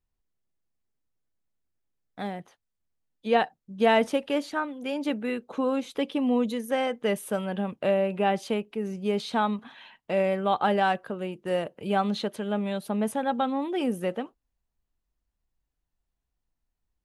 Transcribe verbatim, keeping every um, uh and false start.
Evet. Ya, gerçek yaşam deyince bir Kuş'taki mucize de sanırım, eee, gerçek yaşam eee, la alakalıydı yanlış hatırlamıyorsam. Mesela ben onu da izledim.